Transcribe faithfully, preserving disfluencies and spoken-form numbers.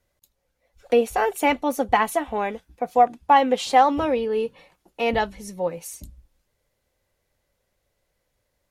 Based on samples of Basset horn performed by Michele Marelli and of his voice.